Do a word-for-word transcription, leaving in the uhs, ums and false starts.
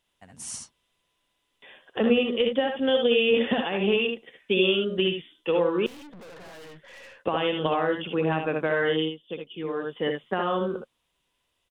I mean, it definitely, I hate seeing these stories because by and large we have a very secure system.